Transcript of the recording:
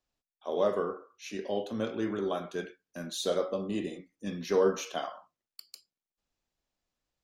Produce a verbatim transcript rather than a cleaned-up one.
However, she ultimately relented and set up a meeting in Georgetown.